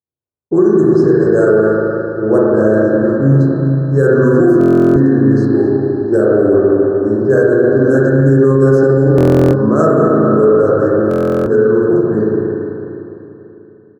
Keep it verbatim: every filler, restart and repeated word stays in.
ɓurɗi Sénégal wadda huuji yarno UNESCO jaɓowol yiitaade ujunnaaje ɗiɗi e nogas e mo maaro wadda ɓe nder ɗo fof ɓe